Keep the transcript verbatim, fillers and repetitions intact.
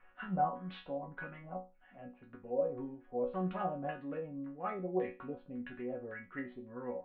"A mountain storm coming up," answered the boy, who for some time had lain wide awake listening to the ever increasing roar.